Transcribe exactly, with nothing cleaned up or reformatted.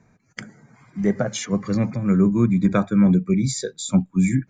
Des patchs représentant le logo du département de police sont cousus